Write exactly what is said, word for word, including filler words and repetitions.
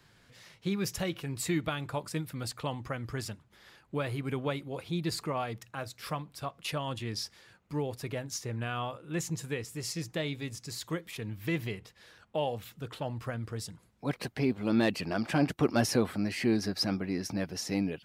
He was taken to Bangkok's infamous Klong Prem prison, where he would await what he described as trumped-up charges brought against him. Now, listen to this. This is David's description, vivid, of the Klong Prem prison. What do people imagine? I'm trying to put myself in the shoes of somebody who's never seen it.